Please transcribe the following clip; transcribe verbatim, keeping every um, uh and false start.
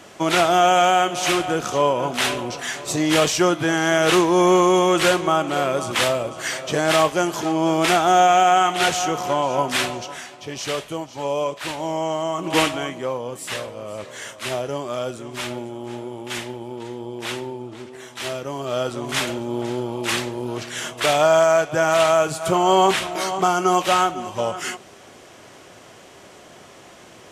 اونم شده خاموش، سیاه شده روز من از غم، چراغ خونم نشو خاموش، چشاتو وا کن گل یاسر، نرو از هوش، نرو از هوش. بعد از تو من و غمها